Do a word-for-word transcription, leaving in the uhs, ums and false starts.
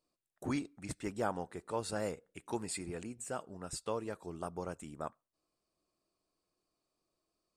Qui vi spieghiamo che cosa è e come si realizza una storia collaborativa.